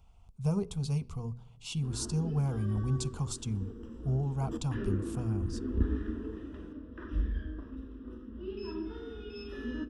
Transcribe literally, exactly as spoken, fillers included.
Though it was April, she was still wearing a winter costume, all wrapped up in furs.